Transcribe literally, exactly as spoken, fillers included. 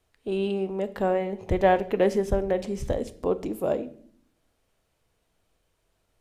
Y me acabé de enterar gracias a una lista de Spotify.